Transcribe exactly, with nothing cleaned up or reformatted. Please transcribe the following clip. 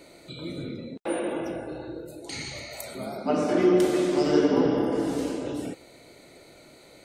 nursery మొదలైన